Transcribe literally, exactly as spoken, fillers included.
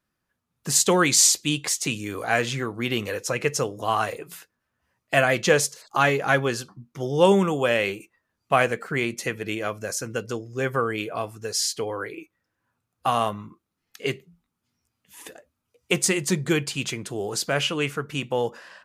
the story speaks to you as you're reading it. It's like it's alive. And I just, I, I was blown away by the creativity of this and the delivery of this story. Um, it, it's, it's a good teaching tool, especially for people